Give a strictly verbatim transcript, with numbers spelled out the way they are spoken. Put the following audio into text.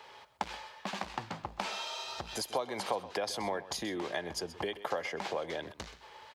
This plugin is called Decimort two, and it's a bit crusher plugin.